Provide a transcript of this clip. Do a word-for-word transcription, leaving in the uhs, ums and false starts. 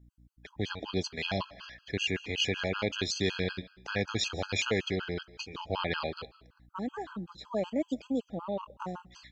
互相过得怎么样，就是平时聊聊这些大家都喜欢的事儿，就挺多话聊的。啊，那很不错呀，那几天你朋友呃